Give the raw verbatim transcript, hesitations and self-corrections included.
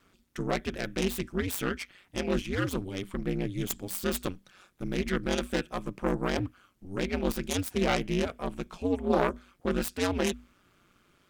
directed at basic research and was years away from being a usable system. The major benefit of the program, Reagan was against the idea of the Cold War, where the stalemate